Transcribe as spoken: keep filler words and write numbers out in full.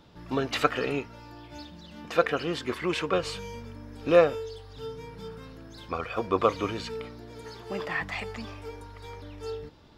ما انت فاكره ايه؟ انت فاكره الرزق فلوسه بس؟ لا، ما هو الحب برضه رزق. وانت هتحبني؟